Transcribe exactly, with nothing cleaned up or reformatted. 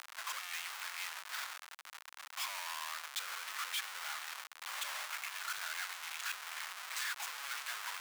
คนในยุคนั้นเนี่ยพอเจอ depression ไปแล้วเนี่ยจบคือสถานการณ์มันดีขึ้นคนพวกนั้นกลายเป็นคน